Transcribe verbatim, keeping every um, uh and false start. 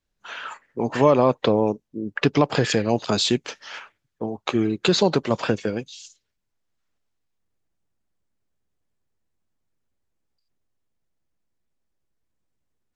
Donc voilà, ton, tes plats préférés en principe. Donc, euh, quels sont tes plats préférés?